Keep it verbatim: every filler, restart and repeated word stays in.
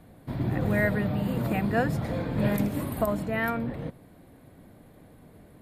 wherever the cam goes, and then it falls down.